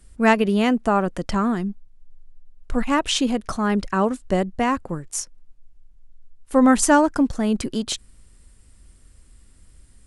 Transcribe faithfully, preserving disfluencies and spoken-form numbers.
Raggedy Ann thought at the time. Perhaps she had climbed out of bed backwards. For Marcella complained to each